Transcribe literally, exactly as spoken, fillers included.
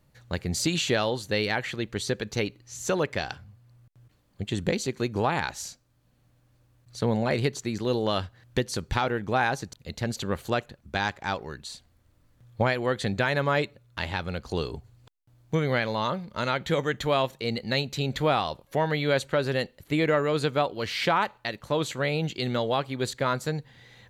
Like in seashells, they actually precipitate silica, which is basically glass. So when light hits these little uh, bits of powdered glass, it, it tends to reflect back outwards. Why it works in dynamite, I haven't a clue. Moving right along, on October twelfth in nineteen twelve, former U S President Theodore Roosevelt was shot at close range in Milwaukee, Wisconsin